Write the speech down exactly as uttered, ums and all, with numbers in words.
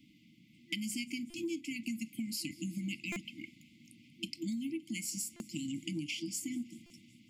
And as I continue dragging the cursor over my artwork, it only replaces the color initially sampled.